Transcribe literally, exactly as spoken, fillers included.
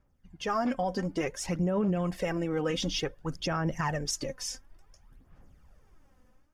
John Alden Dix had no known family relationship with John Adams Dix.